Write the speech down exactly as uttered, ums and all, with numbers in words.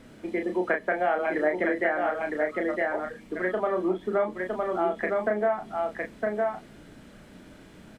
ఎందుకు ఖచ్చితంగా అలాంటి వ్యాఖ్యలు అయితే అలాంటి వ్యాఖ్యలు అయితే ఇప్పుడైతే మనం చూస్తున్నాం ఇప్పుడైతే మనం ఖచ్చితంగా ఖచ్చితంగా